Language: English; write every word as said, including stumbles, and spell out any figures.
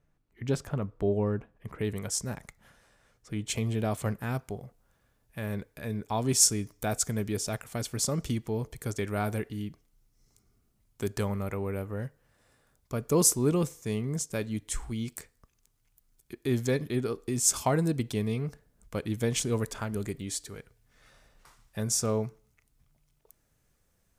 You're just kind of bored and craving a snack. So you change it out for an apple. And and obviously that's going to be a sacrifice for some people because they'd rather eat the donut or whatever. But those little things that you tweak, event it it's hard in the beginning, but eventually over time you'll get used to it. And so